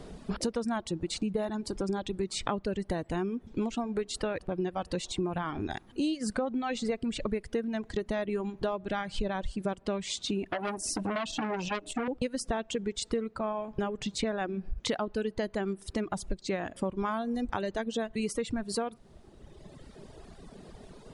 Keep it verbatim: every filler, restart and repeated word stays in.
Co to znaczy być liderem, co to znaczy być autorytetem? Muszą być to pewne wartości moralne i zgodność z jakimś obiektywnym kryterium dobra, hierarchii wartości, a więc w naszym życiu nie wystarczy być tylko nauczycielem czy autorytetem w tym aspekcie formalnym, ale także jesteśmy wzorcem